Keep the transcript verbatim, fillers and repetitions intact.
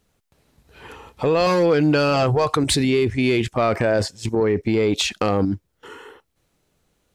Hello and uh, welcome to the A P H podcast. It's your boy A P H. Um,